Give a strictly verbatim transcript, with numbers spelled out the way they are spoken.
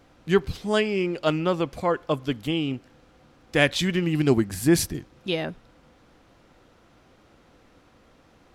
you're playing another part of the game that you didn't even know existed. Yeah.